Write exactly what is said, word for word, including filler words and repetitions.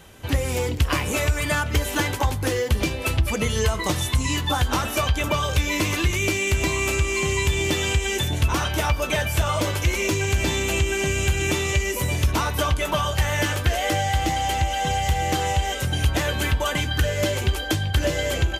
Playing, I hearing a bassline pumping for the love of steel pan. I'm talking about Elise. I can't forget Southeast. I'm talking about Epic. Everybody play, play.